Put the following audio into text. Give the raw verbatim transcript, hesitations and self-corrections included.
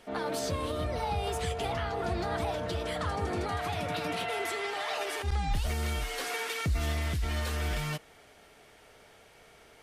I'm shameless, get out of my head, get out of my head and into my, into my